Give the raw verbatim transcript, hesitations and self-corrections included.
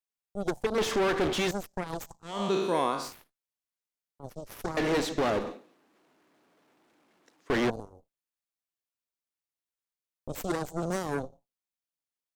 through the finished work of Jesus Christ on the cross, as he shed his blood for you. You see, as we know,